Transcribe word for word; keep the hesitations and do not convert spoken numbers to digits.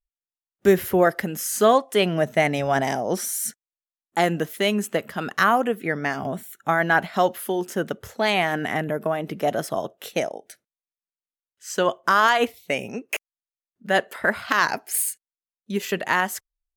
before consulting with anyone else, and the things that come out of your mouth are not helpful to the plan and are going to get us all killed. So I think that perhaps you should ask